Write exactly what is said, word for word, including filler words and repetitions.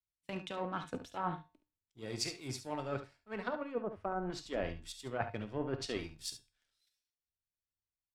I think Joel Mattup's that. Yeah, he's, he's one of those. I mean, how many other fans, James, do you reckon, of other teams